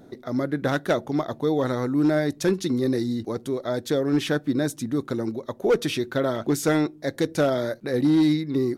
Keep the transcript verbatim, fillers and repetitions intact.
Amma duk da haka kuma akwai wahalhalu na canjin yanayi, wato a cewar shafi na Studio Kalangu a kowace shekara kusan ekata ɗari ne